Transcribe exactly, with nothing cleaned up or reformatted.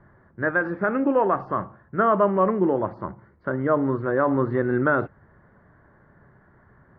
Nə vəzifənin qulu olasan, nə adamların qulu olasan. Sən yalnız və yalnız yenilməz